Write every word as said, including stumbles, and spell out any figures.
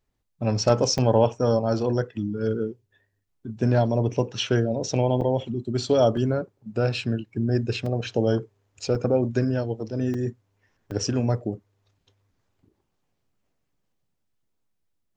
انا من ساعه اصلا ما روحت انا عايز اقول لك ال- الدنيا عماله بتلطش فيا. انا اصلا وانا مروح الاتوبيس وقع بينا دهش من كميه دشمله مش طبيعيه. ساعتها بقى والدنيا واخداني ايه، غسيل ومكوى.